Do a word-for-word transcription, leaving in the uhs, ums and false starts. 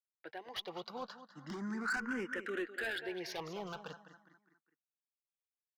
Потому что вот-вот длинные выходные, которые каждый, несомненно, пред...